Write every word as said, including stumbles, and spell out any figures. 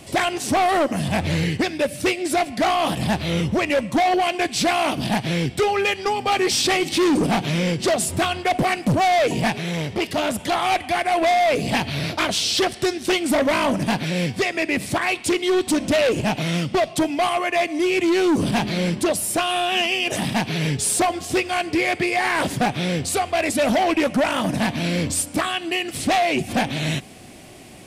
Stand firm in the things of God. When you go on the job, don't let nobody shake you. Just stand up and pray, because God got a way of shifting things around. They may be fighting you today, but tomorrow they need you to sign something on their behalf. Somebody say, hold your ground. Stand in faith.